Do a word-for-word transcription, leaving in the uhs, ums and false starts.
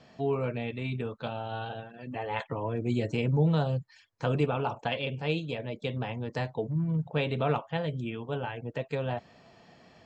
Vui rồi nè, đi được ờ, Đà Lạt rồi. Bây giờ thì em muốn ờ, thử đi Bảo Lộc, tại em thấy dạo này trên mạng người ta cũng khoe đi Bảo Lộc khá là nhiều, với lại người ta kêu là